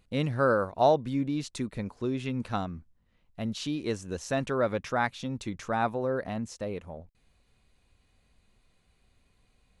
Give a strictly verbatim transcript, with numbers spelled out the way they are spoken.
In her all beauties to conclusion come, and she is the center of attraction to traveler and stay-at-home.